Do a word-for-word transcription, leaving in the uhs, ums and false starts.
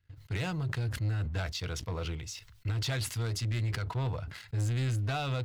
Прямо как на даче расположились. Начальства тебе никакого, звезда в